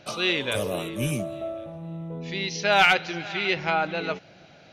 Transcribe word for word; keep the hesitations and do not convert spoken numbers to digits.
أصيلة في ساعة فيها للف